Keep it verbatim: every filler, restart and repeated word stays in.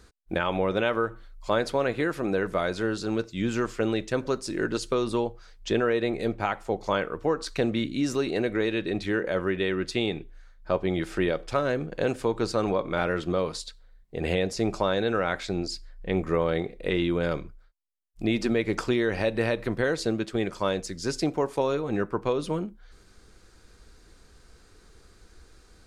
Now more than ever, clients want to hear from their advisors, and with user-friendly templates at your disposal, generating impactful client reports can be easily integrated into your everyday routine, helping you free up time and focus on what matters most, enhancing client interactions and growing A U M. Need to make a clear head-to-head comparison between a client's existing portfolio and your proposed one?